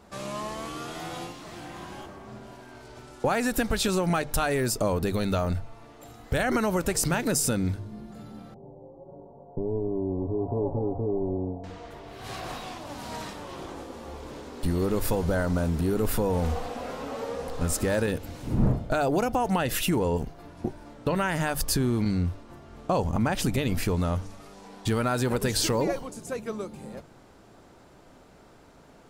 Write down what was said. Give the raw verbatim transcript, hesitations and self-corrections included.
Why is the temperatures of my tires? Oh, they're going down. Bearman overtakes Magnussen. Beautiful, Bearman. Beautiful. Let's get it. Uh, what about my fuel? Don't I have to... Oh, I'm actually getting fuel now. Giovinazzi overtakes Stroll. Be able to take a look here.